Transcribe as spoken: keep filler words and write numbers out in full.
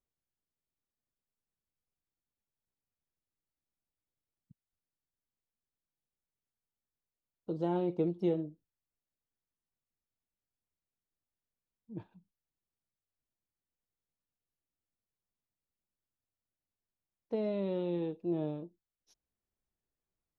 Thực ra kiếm tiền, thế ờ,